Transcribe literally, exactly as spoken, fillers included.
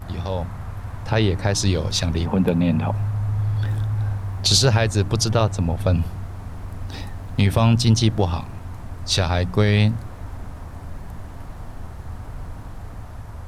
以后，他也开始有想离婚的念头，只是孩子不知道怎么分。女方经济不好，小孩归